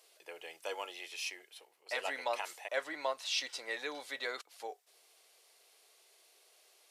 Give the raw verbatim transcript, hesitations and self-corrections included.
they were doing. They wanted you to shoot sort of was every it like month. A campaign? Every month, shooting a little video for